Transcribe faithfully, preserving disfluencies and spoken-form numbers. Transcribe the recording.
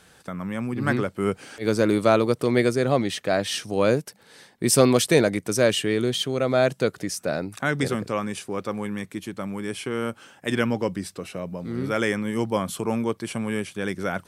Ami amúgy uh-huh. meglepő. Még az előválogató még azért hamiskás volt, viszont most tényleg itt az első élősóra már tök tisztán. Hát bizonytalan is volt amúgy még kicsit amúgy, és ö, egyre magabiztosabb amúgy. Mm. Az elején jobban szorongott, és amúgy is elég zárkó